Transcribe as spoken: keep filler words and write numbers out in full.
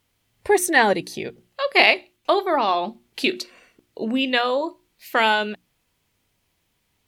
Personality cute. Okay. Overall, cute. We know from